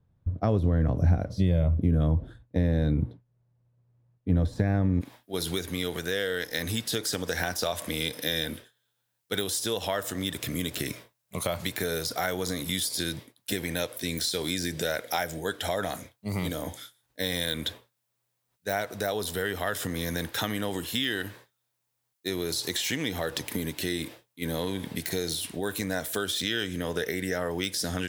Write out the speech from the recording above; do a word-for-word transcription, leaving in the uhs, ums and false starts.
I was wearing all the hats. Yeah. You know, and, you know, Sam was with me over there and he took some of the hats off me, and, but it was still hard for me to communicate. Okay. Because I wasn't used to giving up things so easy that I've worked hard on, mm-hmm. you know, and that, that was very hard for me. And then coming over here, it was extremely hard to communicate, you know, because working that first year, you know, the eighty hour weeks, one hundred